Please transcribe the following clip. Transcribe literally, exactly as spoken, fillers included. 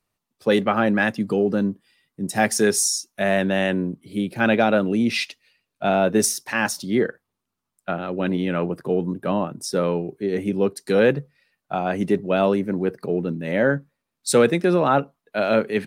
played behind Matthew Golden in Texas, and then he kind of got unleashed uh, this past year uh, when he, you know, with Golden gone. So he looked good. Uh, he did well even with Golden there. So I think there's a lot. Uh, if